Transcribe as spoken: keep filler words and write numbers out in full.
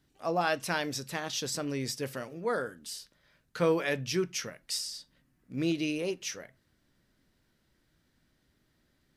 a lot of times attached to some of these different words. Coadjutrix, mediatrix.